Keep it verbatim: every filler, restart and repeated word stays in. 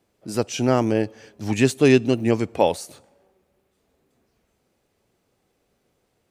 zaczynamy dwudziestojednodniowy post.